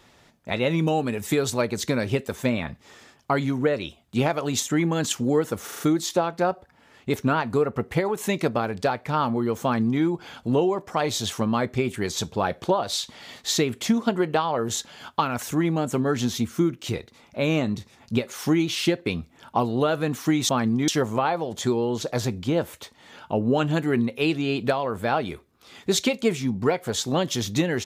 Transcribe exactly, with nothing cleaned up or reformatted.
At any moment, it feels like it's going to hit the fan. Are you ready? Do you have at least three months' worth of food stocked up? If not, go to prepare with think about it dot com where you'll find new, lower prices from My Patriot Supply. Plus, save two hundred dollars on a three-month emergency food kit and get free shipping, eleven free find new survival tools as a gift, a one hundred eighty-eight dollars value. This kit gives you breakfast, lunches, dinners,